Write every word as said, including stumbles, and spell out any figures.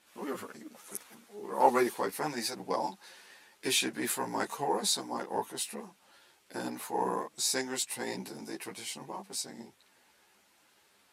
We were, we were already quite friendly. He said, well, it should be for my chorus and my orchestra and for singers trained in the tradition of opera singing.